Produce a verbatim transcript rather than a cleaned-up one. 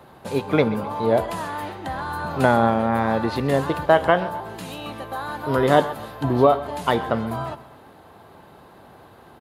iklim ya. Nah, di sini nanti kita akan melihat dua item